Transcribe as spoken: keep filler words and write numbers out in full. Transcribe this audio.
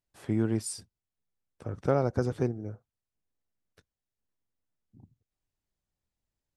فيوريس. اتفرجت له على كذا فيلم.